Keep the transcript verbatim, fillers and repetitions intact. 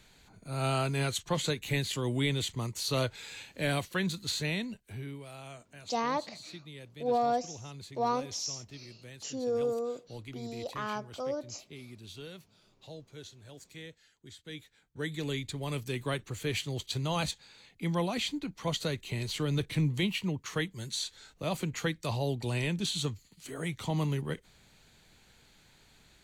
Uh, now, it's Prostate Cancer Awareness Month, so our friends at the S A N, who are our sponsors, Sydney Adventist Hospital, harnessing the latest scientific advancements in health while giving you the attention, respect and care you deserve. Whole person healthcare. We speak regularly to one of their great professionals tonight in relation to prostate cancer and the conventional treatments. They often treat the whole gland. This is a very commonly... Re-